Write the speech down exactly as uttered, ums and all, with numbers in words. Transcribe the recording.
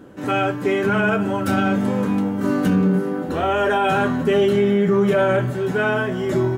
かけらもなく笑っているやつがいる。